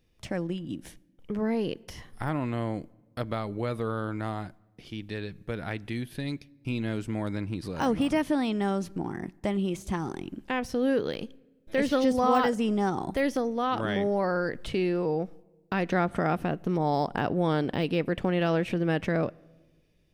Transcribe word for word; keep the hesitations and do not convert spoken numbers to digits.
to leave. Right. I don't know about whether or not he did it, but I do think he knows more than he's letting Oh, he on. Definitely knows more than he's telling. Absolutely. There's it's a just lot. What does he know? There's a lot right. more to. I dropped her off at the mall at one. I gave her twenty dollars for the metro.